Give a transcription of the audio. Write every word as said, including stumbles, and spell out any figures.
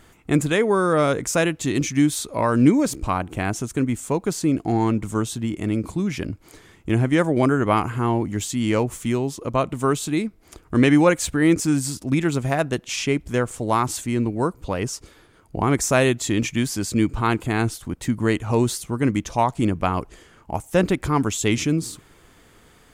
And today we're uh, excited to introduce our newest podcast that's going to be focusing on diversity and inclusion. You know, have you ever wondered about how your C E O feels about diversity? Or maybe what experiences leaders have had that shape their philosophy in the workplace? Well, I'm excited to introduce this new podcast with two great hosts. We're going to be talking about authentic conversations.